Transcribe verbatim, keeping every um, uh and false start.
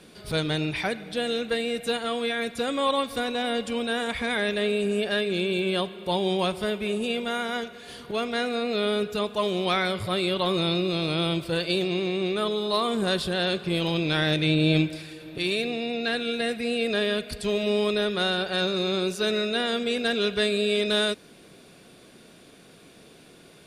فمن حج البيت أو اعتمر فلا جناح عليه أن يطوف بهما ومن تطوع خيرا فإن الله شاكر عليم إن الذين يكتمون ما أنزلنا من البينات